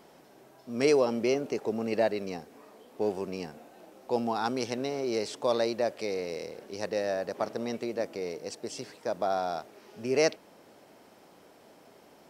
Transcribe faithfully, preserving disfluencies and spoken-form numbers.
meio ambiente comunidade-nya, povo-nya. Como a mim hene a escola ida que ada departamento ida que específica ba direto